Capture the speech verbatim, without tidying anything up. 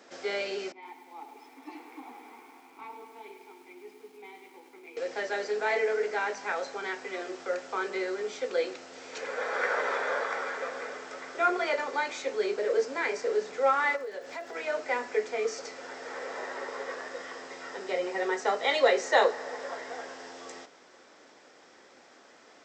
day that was. I will tell you something, this was magical for me, because I was invited over to God's house one afternoon for fondue and Chablis. Normally I don't like Chablis, but it was nice. It was dry with a peppery oak aftertaste. I'm getting ahead of myself. Anyway, so